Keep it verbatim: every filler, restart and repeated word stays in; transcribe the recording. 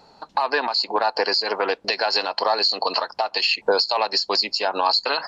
Avem asigurate rezervele de gaze naturale, sunt contractate și stau la dispoziția noastră.